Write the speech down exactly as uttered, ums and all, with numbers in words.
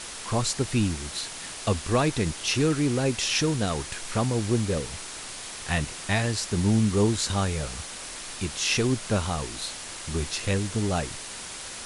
Across the fields, a bright and cheery light shone out from a window, and as the moon rose higher, it showed the house which held the light.